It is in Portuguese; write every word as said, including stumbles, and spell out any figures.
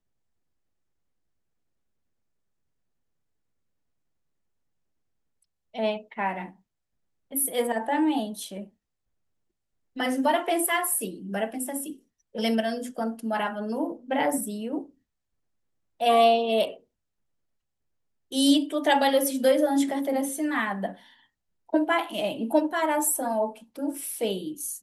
É, cara, ex- exatamente. Mas bora pensar assim, bora pensar assim. Lembrando de quando tu morava no Brasil, é, e tu trabalhou esses dois anos de carteira assinada. Compa- é, em comparação ao que tu fez